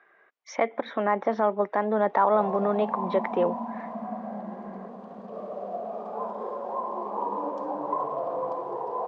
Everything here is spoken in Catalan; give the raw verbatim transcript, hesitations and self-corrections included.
Set personatges al voltant d'una taula amb un únic objectiu.